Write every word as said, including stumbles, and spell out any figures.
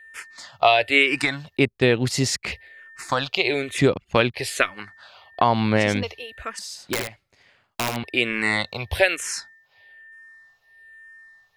Og det er igen et øh, russisk folkeeventyr, folkesagn. Om, øh, sådan et epos. Ja, om en, øh, en prins,